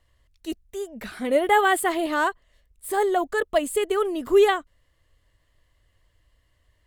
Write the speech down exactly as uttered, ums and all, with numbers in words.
किती घाणेरडा वास आहे हा. चल लवकर पैसे देऊन निघूया.